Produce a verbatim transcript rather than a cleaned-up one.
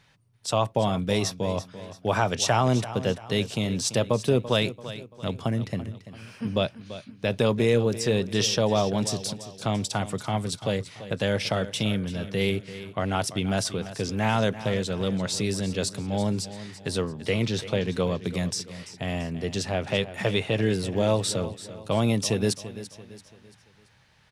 softball, softball and baseball, and baseball will have a challenge, but that they can step up to the plate, no pun intended, but that they'll be able to just show out once it comes time for conference play that they're a sharp team and that they are not to be messed with, because now their players are a little more seasoned. Jessica Mullins is a dangerous player to go up against, and they just have he heavy hitters as well. So going into this